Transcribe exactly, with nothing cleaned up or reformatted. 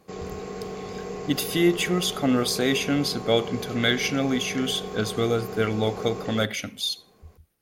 It features conversations about international issues as well as their local connections.